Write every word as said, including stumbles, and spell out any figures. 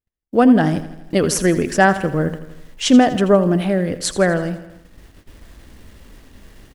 One night, it was three weeks afterward, she met Jerome and Harriet squarely.